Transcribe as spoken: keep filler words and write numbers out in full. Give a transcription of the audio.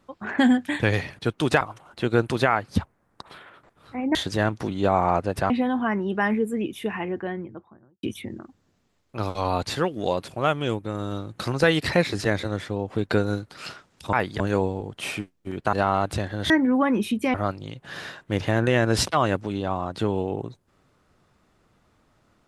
对，就度假嘛，就跟度假一样，哎，那时间不一样啊，再加。健身的话，你一般是自己去还是跟你的朋友一起去呢？啊、其实我从来没有跟，可能在一开始健身的时候会跟朋友去大家健身室，那如果你去健，让你每天练的项也不一样啊，就